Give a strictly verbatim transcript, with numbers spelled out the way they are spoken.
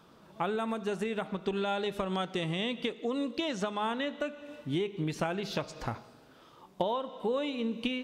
अल्लामा जज़री रहमतुल्लाह अलैह फरमाते हैं कि उनके ज़माने तक ये एक मिसाली शख्स था और कोई इनकी